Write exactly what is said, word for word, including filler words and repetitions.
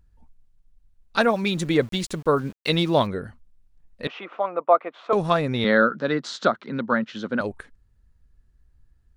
I don't mean to be a beast of burden any longer. And she flung the bucket so high in the air that it stuck in the branches of an oak.